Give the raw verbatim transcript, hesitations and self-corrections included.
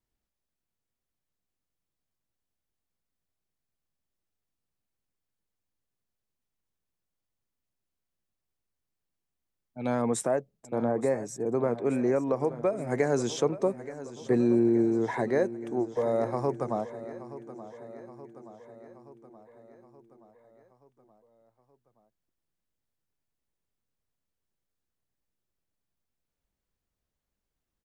انا مستعد، انا جاهز، يا دوب هتقول لي يلا هوبا هجهز الشنطة بالحاجات وههوبا معاك.